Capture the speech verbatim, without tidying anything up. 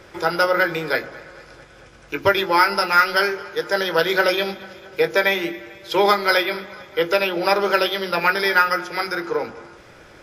தந்தவர்கள் நீங்கள். இப்படி வாழ்ந்த நாங்கள் எத்தனை வலிகளையும் எத்தனை சோகங்களையும் எத்தனை உணர்வுகளையும் இந்த மண்ணிலே நாங்கள் சுமந்திருக்கிறோம்.